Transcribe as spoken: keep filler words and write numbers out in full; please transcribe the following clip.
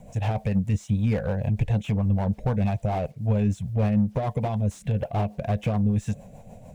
that happened this year, and potentially one of the more important, I thought, was when Barack Obama stood up at John Lewis's